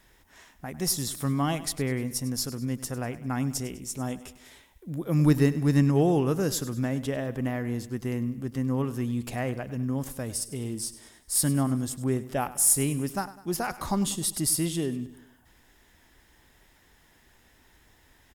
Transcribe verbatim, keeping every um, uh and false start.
Like, this was from my experience in the sort of mid to late nineties, like, and within within all other sort of major urban areas within within all of the U K, like the North Face is synonymous with that scene. Was that was that a conscious decision?